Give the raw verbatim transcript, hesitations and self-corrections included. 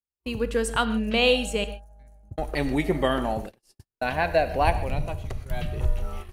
which was amazing. And we can burn all this. I have that black one. I thought you grabbed it.